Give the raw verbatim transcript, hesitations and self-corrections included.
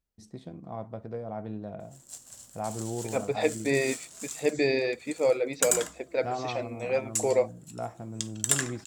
ستيشن اقعد بقى كده العاب ال- العاب الوور طب والالعاب بتحب دي. بتحب فيفا ولا بيسا ولا بتحب تلعب بلاي لا ستيشن انا غير انا الكورة؟ من لا احنا من زوم بيس